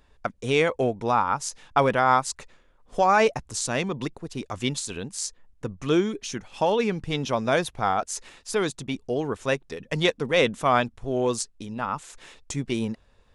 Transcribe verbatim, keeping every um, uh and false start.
of air or glass, I would ask why, at the same obliquity of incidence, the blue should wholly impinge on those parts so as to be all reflected, and yet the red find pores enough to be in